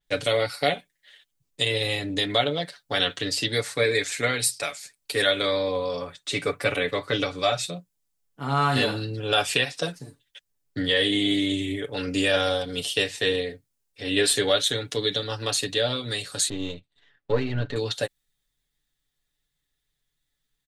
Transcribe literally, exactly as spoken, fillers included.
a trabajar eh, de barback. Bueno, al principio fue de floor staff, que eran los chicos que recogen los vasos Ah, ya. en la fiesta. Sí. Y ahí un día mi jefe, que yo soy igual soy un poquito más maceteado, me dijo así, oye, ¿no te gusta